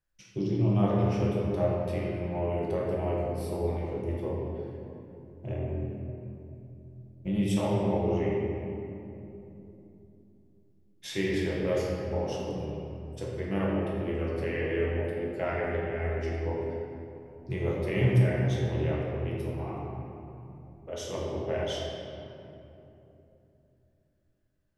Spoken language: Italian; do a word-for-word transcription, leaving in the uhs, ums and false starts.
Così non ha rilasciato tanti nuovi- tante nuove canzoni, capito? Ehm, quindi diciamo che un po' così. Sì, si è perso un po', secondo me. Cioè, prima era molto più divertente, era molto più carico, energico, divertente anche se vogliamo, capito? Ma adesso l'ha un po' persa.